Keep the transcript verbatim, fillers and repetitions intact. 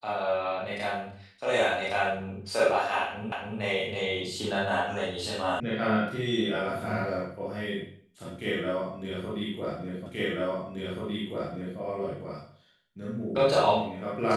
เอ่อ ในการ เขาเรียกอะไรอะ ในการเสิร์ฟอาหาร ใน ในชิ้นนั้น ๆ อะไรงี้ ใช่ไหม? ในอาหารที่ราคาแบบพอให้สังเกตแล้วเนื้อเขาดีกว่า เนื้อ สังเกตแล้วเนื้อเขาดีกว่า เนื้อเขาอร่อยกว่า เนื้อหมู ก็จะออก อย่างงี้ครับ รา